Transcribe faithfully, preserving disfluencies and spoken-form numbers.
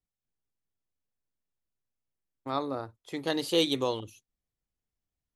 Valla. Çünkü hani şey gibi olmuş.